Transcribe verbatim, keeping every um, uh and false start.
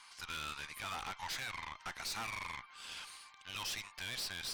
dedicada a coser, a casar los intereses